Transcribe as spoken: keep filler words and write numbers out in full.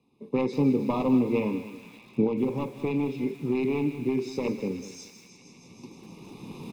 pressing the button again when you have finished reading this sentence.